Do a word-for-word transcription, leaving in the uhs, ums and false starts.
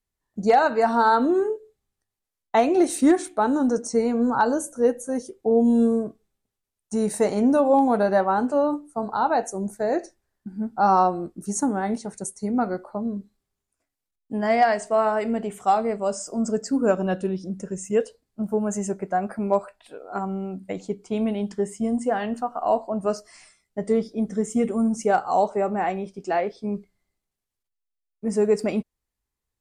Ja, wir haben eigentlich vier spannende Themen. Alles dreht sich um die Veränderung oder der Wandel vom Arbeitsumfeld. Mhm. Ähm, wie sind wir eigentlich auf das Thema gekommen? Naja, es war immer die Frage, was unsere Zuhörer natürlich interessiert und wo man sich so Gedanken macht, ähm, welche Themen interessieren sie einfach auch und was natürlich interessiert uns ja auch. Wir haben ja eigentlich die gleichen, wie sage ich jetzt mal,